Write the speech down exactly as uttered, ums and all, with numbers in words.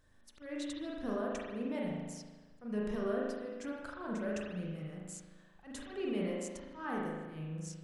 Spirit to Apilla, twenty minutes. From the Apilla to Dracondra, twenty minutes. And twenty minutes to buy the things.